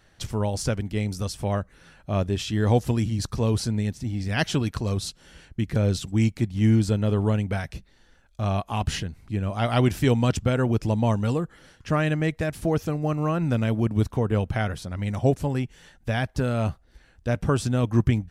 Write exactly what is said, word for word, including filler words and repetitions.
for all seven games thus far uh, this year. Hopefully he's close in the he's actually close because we could use another running back uh, option. You know, I, I would feel much better with Lamar Miller trying to make that fourth and one run than I would with Cordell Patterson. I mean, hopefully that uh, that personnel grouping